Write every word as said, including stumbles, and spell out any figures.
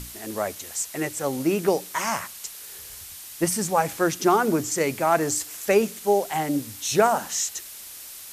and righteous. And it's a legal act. This is why First John would say God is faithful and just